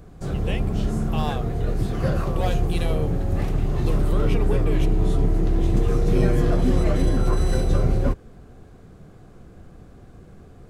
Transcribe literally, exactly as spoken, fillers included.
You think? Um, but, you know, the version of Windows...